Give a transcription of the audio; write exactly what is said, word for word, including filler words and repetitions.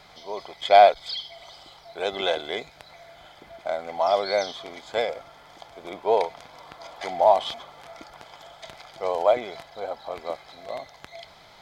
go to church regularly, and the Mahavajans will say that we go to mosque. So why we have forgotten? No?